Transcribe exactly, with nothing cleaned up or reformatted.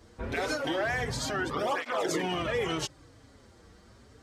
That's brags, sir.